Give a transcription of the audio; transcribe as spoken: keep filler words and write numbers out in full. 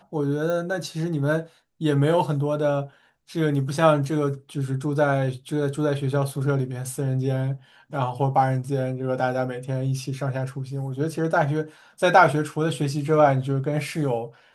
我觉得那其实你们也没有很多的这个，你不像这个就是住在住在住在学校宿舍里边四人间，然后或八人间，这个大家每天一起上下出行。我觉得其实大学在大学除了学习之外，你就是跟室友